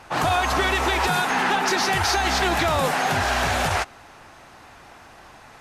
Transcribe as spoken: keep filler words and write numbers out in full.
Oh, it's beautifully done. That's a sensational goal.